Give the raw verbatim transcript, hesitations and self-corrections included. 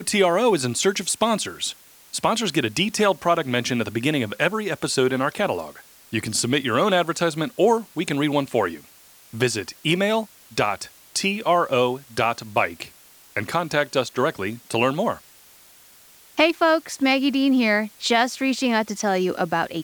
T R O is in search of sponsors. Sponsors get a detailed product mention at the beginning of every episode in our catalog. You can submit your own advertisement, or we can read one for you. Visit email dot tro dot bike and contact us directly to learn more. Hey folks, Maggie Dean here, just reaching out to tell you about a